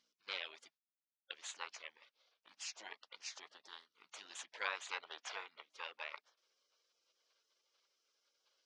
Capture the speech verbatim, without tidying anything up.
Now with the of his sledgehammer, he'd strike and strike again until the surprised enemy turned and fell back.